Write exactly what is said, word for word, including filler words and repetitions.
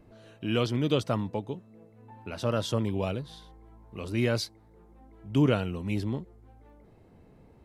Los minutos tampoco, las horas son iguales, los días duran lo mismo.